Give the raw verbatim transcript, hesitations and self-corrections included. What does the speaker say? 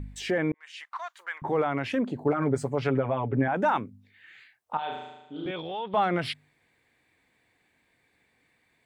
שהן משיקות בין כל האנשים, כי כולנו בסופו של דבר בני אדם. אז לרוב האנשים